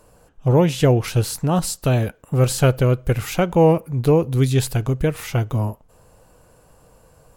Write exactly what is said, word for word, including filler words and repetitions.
Rozdział szesnasty, wersety od pierwszego do dwudziestego pierwszego.